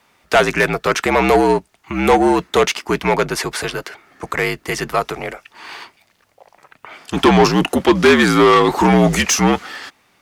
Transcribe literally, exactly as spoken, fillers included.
тази гледна точка има много, много точки, които могат да се обсъждат покрай тези два турнира. И то може би от Купа Дейвис, хронологично.